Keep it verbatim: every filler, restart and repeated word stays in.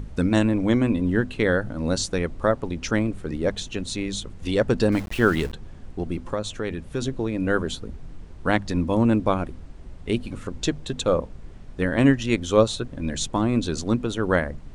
The men and women in your care, unless they have properly trained for the exigencies of the epidemic period, will be prostrated physically and nervously, racked in bone and body, aching from tip to toe, their energy exhausted and their spines as limp as a rag.